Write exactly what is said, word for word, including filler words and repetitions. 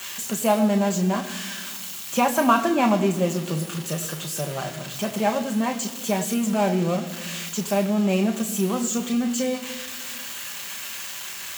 спасяваме една жена, тя самата няма да излезе от този процес като сървайвър. Тя трябва да знае, че тя се е избавила, че това е било нейната сила, защото иначе